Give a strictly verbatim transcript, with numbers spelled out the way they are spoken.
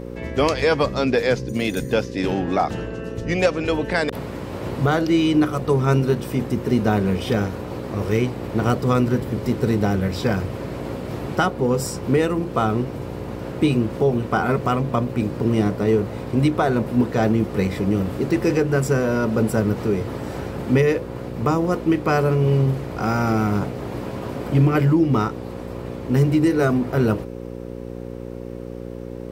Don't ever underestimate a dusty old locker. You never know what kind of... Bali, naka two hundred fifty-three dollars siya. Okay? Naka two hundred fifty-three dollars siya. Tapos, meron pang ping-pong. Parang, parang pang ping-pong yata yun. Hindi pa alam kung magkano yung presyo yun. Ito yung kaganda sa bansa na to eh. May, bawat may parang uh, yung mga luma na hindi nila alam